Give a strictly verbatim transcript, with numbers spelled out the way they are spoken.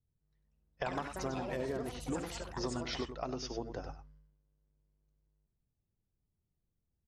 Er macht seinem Ärger nicht Luft, sondern schluckt alles runter.